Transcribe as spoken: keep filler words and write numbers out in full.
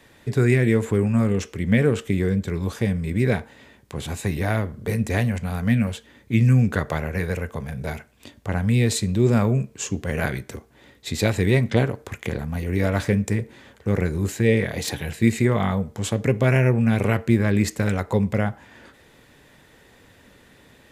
El diario fue uno de los primeros que yo introduje en mi vida, pues hace ya veinte años nada menos, y nunca pararé de recomendar. Para mí es sin duda un super hábito. Si se hace bien, claro, porque la mayoría de la gente lo reduce a ese ejercicio, a, pues a preparar una rápida lista de la compra